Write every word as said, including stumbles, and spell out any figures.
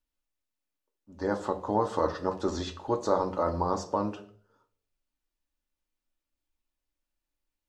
Der Verkäufer schnappte sich kurzerhand ein Maßband